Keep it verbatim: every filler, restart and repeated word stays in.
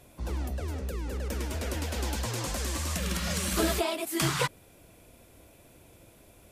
この手で